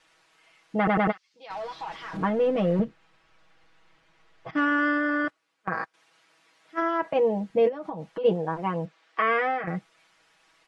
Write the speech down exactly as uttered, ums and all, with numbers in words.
นะเดี๋ยวเราขอถามบ้างได้ไหมถ้าถ้าเป็นในเรื่องของกลิ่นละกันอ่า